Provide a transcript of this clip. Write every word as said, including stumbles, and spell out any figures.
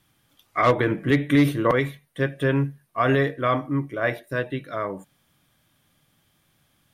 Augenblicklich leuchteten alle Lampen gleichzeitig auf.